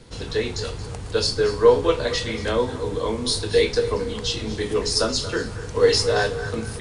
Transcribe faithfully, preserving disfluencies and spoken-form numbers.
the data. Does the robot actually know who owns the data from each individual sensor, or is that configured?